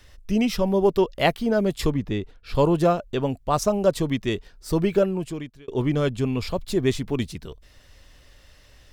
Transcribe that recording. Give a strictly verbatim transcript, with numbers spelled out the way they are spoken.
তিনি সম্ভবত একই নামের ছবিতে সরোজা এবং পাসাঙ্গা ছবিতে সোবিকান্নু চরিত্রে অভিনয়ের জন্য সবচেয়ে বেশি পরিচিত।